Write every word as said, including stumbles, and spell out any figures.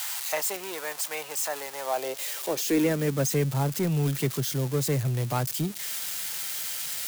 ऐसे ही इवेंट्स में हिस्सा लेने वाले ऑस्ट्रेलिया में बसे भारतीय मूल के कुछ लोगों से हमने बात की।